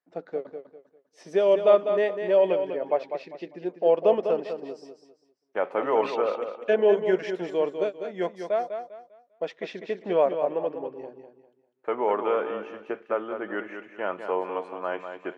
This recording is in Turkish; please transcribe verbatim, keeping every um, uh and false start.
takım. Size oradan ne ne olabilir? Yani başka şirketlerin orada mı tanıştınız? Ya tabii orada. Size mi görüştünüz orada yoksa başka şirket mi var? Anlamadım onu yani. Tabii orada iyi şirketlerle de görüştük yani savunma sanayi şirketleri.